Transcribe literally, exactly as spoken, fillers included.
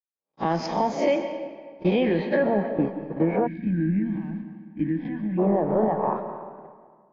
Prince français, il est le second fils de Joachim Murat et de Caroline Bonaparte.